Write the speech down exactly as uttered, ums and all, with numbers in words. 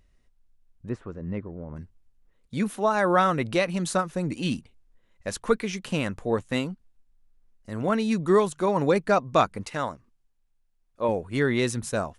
This was a nigger woman. "You fly around to get him something to eat, as quick as you can, poor thing. And one of you girls go and wake up Buck and tell him. Oh, here he is himself.